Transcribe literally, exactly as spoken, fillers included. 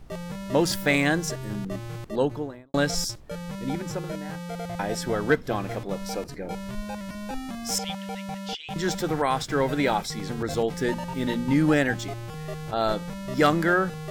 Most fans and local analysts, and even some of the national guys who I ripped on a couple episodes ago, seem to think the changes to the roster over the offseason resulted in a new energy. Uh, younger,